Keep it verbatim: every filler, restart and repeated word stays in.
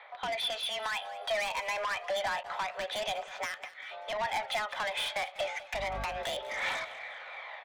polishes you might do it and they might be like quite rigid and snap. You want a gel polish that is good and bendy.